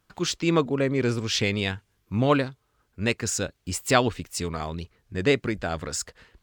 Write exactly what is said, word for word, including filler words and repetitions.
Ако ще има големи разрушения, моля, нека са изцяло фикционални. Не дей прави тази връзка.